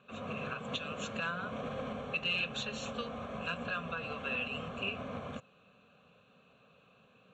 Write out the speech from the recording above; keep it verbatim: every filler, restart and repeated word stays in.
Hradčanská, kde je přestup na tramvajové linky